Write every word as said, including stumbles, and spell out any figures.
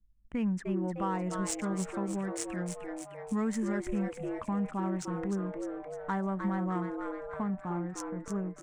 Things we will buy as we stroll the floorboards through. Roses are pink, cornflowers are blue. I love my love, cornflowers are blue.